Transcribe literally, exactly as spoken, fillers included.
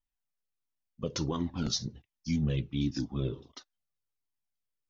But to one person you may be the world.